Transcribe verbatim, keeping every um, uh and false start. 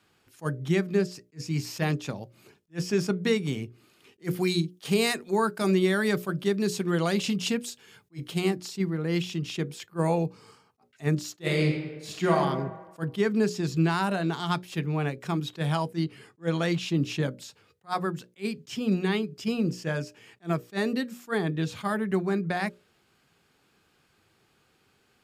Forgiveness is essential. This is a biggie. If we can't work on the area of forgiveness in relationships, we can't see relationships grow and stay strong. Forgiveness is not an option when it comes to healthy relationships. Proverbs eighteen nineteen says, an offended friend is harder to win back